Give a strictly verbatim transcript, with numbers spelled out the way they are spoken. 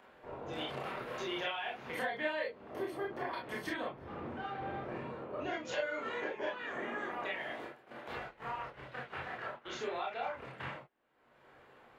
自己自己下来，随便，不是不要就去了。No two. There. You still alive, though?